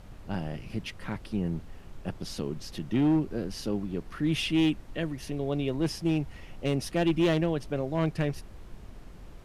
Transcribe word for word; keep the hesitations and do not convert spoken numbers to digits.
uh, Hitchcockian episodes to do, uh, so we appreciate every single one of you listening. And Scotty D, I know it's been a long time